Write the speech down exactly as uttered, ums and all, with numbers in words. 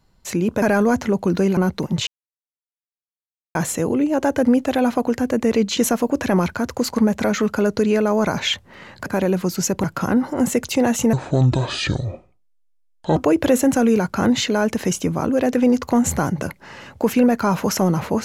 Lee, care a luat locul doi la atunci. Aseului a dat admitere la facultatea de regie și s-a făcut remarcat cu scurtmetrajul Călătorie la oraș, care le văzuse pe Cannes în secțiunea Cinéma. Apoi, prezența lui la Cannes și la alte festivaluri a devenit constantă, cu filme ca A fost sau n-a fost,